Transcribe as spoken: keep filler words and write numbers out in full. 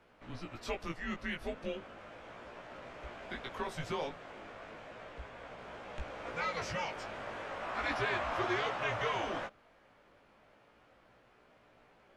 was at the top of European football. I think the cross is on. And now the shot. And it's in for the opening goal.